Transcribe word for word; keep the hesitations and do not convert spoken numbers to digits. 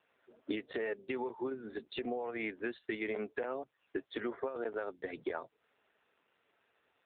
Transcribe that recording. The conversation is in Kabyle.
يتعدي wakud d timur yid-s tayri n ta d tlufa iḍ ɣ ddehga.